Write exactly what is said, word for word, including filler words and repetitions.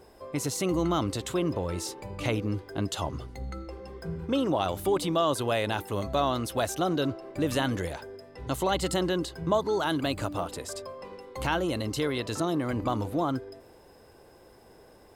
is a single mum to twin boys, Caden and Tom. Meanwhile, forty miles away in affluent Barnes, West London, lives Andrea, a flight attendant, model and makeup artist. Callie, an interior designer and mum of one,